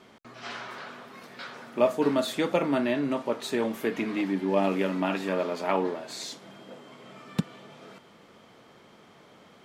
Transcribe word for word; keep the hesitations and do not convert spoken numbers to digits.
La formació permanent no pot ser un fet individual i al marge de les aules.